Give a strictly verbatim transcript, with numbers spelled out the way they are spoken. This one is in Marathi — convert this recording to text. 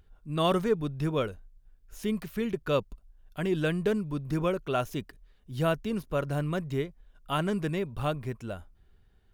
नॉर्वे बुद्धिबळ, सिंकफिल्ड कप आणि लंडन बुद्धिबळ क्लासिक ह्या तीन स्पर्धांमध्ये आनंदने भाग घेतला.